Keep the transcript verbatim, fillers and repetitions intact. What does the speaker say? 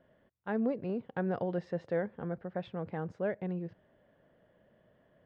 I'm Whitney. I'm the oldest sister. I'm a professional counselor and a youth